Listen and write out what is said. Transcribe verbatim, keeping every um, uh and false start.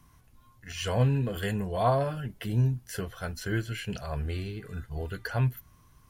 Jean Renoir ging zur französischen Armee und wurde Kampfpionier.